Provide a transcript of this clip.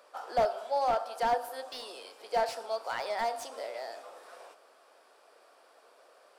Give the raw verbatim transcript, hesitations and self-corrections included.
冷漠、比较自闭、比较沉默寡言、安静的人。